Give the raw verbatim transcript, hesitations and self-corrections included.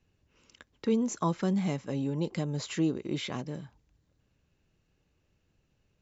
twins often have A unique chemistry with each other